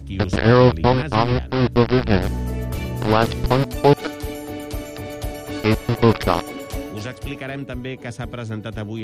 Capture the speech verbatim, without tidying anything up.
Kiitos Us explicarem també que s'ha presentat avui